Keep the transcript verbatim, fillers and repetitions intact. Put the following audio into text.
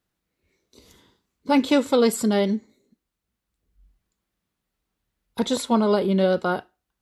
Thank you for listening. I just want to let you know that